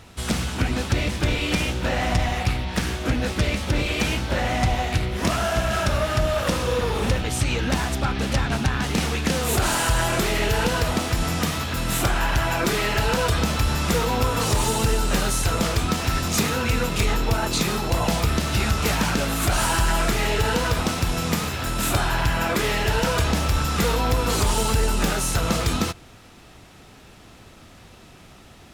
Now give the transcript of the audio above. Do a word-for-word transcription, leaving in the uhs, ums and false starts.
Bring the big beat back. Bring the big beat back. Whoa. Let me see your lights, pop the dynamite. Here we go. Fire it up. Fire it up. Blow a hole in the sun till you get what you want. You gotta fire it up. Fire it up. Blow a hole in the sun.